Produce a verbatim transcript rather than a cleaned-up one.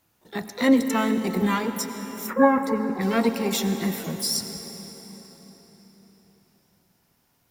At any time ignite, thwarting eradication efforts.